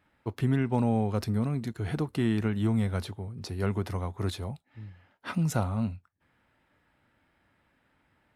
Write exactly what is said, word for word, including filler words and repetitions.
또 비밀번호 같은 경우는 이제 그 해독기를 이용해 가지고 이제 열고 들어가고 그러죠. 음. 항상